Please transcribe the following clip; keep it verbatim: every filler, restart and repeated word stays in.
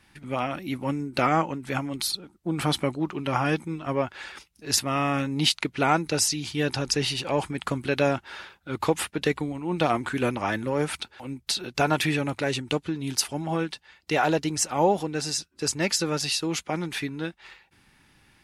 war Yvonne da und wir haben uns unfassbar gut unterhalten, aber es war nicht geplant, dass sie hier tatsächlich auch mit kompletter äh, Kopfbedeckung und Unterarmkühlern reinläuft. Und äh, dann natürlich auch noch gleich im Doppel Nils Frommholt, der allerdings auch, und das ist das Nächste, was ich so spannend finde,